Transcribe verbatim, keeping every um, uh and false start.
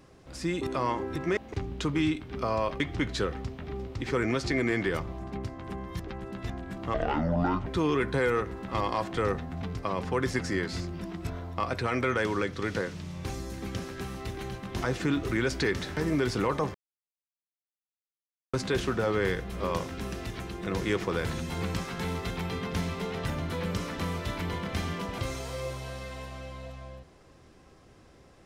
See, uh, it may to be a uh, big picture. If you're investing in India, uh, I would like to retire uh, after uh, forty-six years. Uh, at one hundred, I would like to retire. I feel real estate. I think there is a lot of investors should have a uh, you know ear for that.